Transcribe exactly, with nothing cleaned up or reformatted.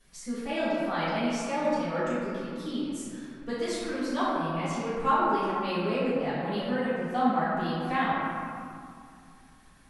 Stu failed to find any skeleton or duplicate keys, but this proves nothing, as he would probably have made away with them when he heard of the thumb mark being found.